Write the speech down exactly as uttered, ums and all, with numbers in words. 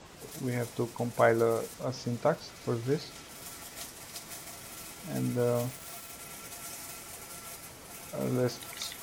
we have to compile a, a syntax for this, and uh, uh, let's